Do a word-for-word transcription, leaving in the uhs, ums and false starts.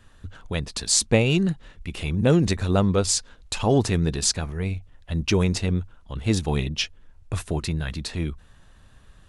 went to Spain, became known to Columbus, told him the discovery, and joined him on his voyage of fourteen ninety-two.